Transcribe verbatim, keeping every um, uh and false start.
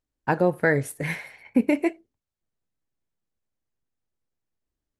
I go first.